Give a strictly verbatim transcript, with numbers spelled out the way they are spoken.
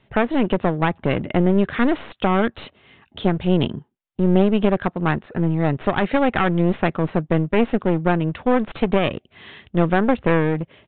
president gets elected, and then you kind of start campaigning. You maybe get a couple months, and then you're in. So I feel like our news cycles have been basically running towards today, November third,